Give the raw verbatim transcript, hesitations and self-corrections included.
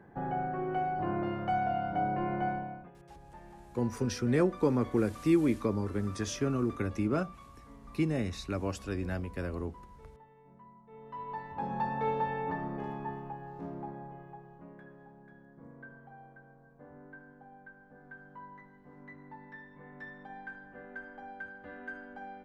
Com funcioneu com a col·lectiu i com a organització no lucrativa, quina és la vostra dinàmica de grup?